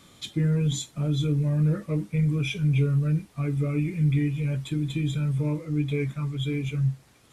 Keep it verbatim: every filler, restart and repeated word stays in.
Experience as a learner of English and German, I value engaging activities that involve everyday conversation.